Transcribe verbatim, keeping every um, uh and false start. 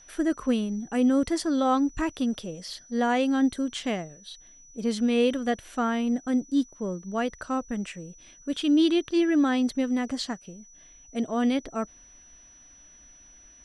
For the Queen, I notice a long packing case lying on two chairs. It is made of that fine, unequalled white carpentry which immediately reminds me of Nagasaki, and on it are